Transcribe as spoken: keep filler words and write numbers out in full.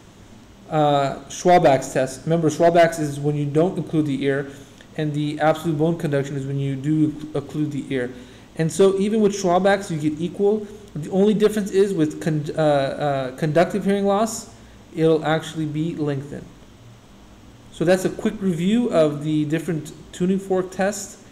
uh, Schwalbach's test. Remember, Schwalbach's is when you don't include the ear, and the absolute bone conduction is when you do include the ear. And so even with Schwalbach's, you get equal. The only difference is with con uh, uh, conductive hearing loss, it'll actually be lengthened. So that's a quick review of the different tuning fork tests